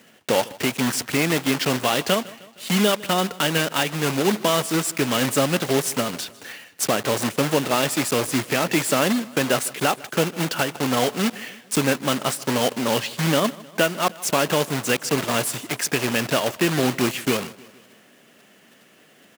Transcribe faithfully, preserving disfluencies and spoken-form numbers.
Doch Pekings Pläne gehen schon weiter. China plant eine eigene Mondbasis gemeinsam mit Russland. zweitausendfünfunddreißig soll sie fertig sein. Wenn das klappt, könnten Taikonauten, so nennt man Astronauten aus China, dann ab zweitausendsechsunddreißig Experimente auf dem Mond durchführen.